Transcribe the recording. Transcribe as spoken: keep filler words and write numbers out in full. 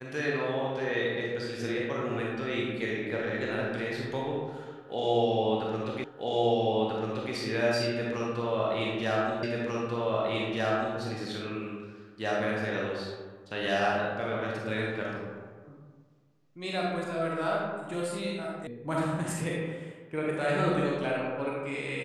¿No te especializarías por el momento y que querrías ganar experiencia un poco? ¿O de pronto, qui- o de pronto quisieras ir de pronto a ir ya, un- ir de pronto a ir ya una especialización ya apenas te gradúes? O sea, ya apenas te traigas el carro. Mira, pues la verdad, yo sí, ah, bueno, es que creo que todavía no lo tengo claro, porque